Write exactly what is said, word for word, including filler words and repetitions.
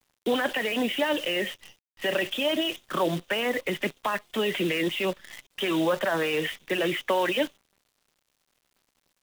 una tarea inicial es, se requiere romper este pacto de silencio que hubo a través de la historia